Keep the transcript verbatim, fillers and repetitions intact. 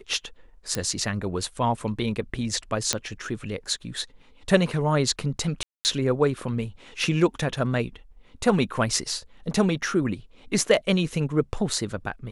Cersei's anger was far from being appeased by such a trivial excuse. Turning her eyes contemptuously away from me, she looked at her maid. "Tell me, Chrysis, and tell me truly, is there anything repulsive about me?"